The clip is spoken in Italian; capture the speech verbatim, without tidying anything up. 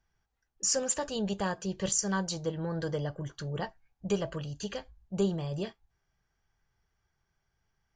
Sono stati invitati personaggi del mondo della cultura, della politica, dei media.